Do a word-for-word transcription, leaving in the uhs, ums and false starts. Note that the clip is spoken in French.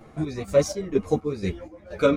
vous est facile de proposer, comme